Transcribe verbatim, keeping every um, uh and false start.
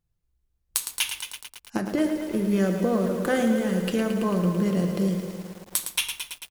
Adek i wi aboro ka inyao ki aboro bedo adek.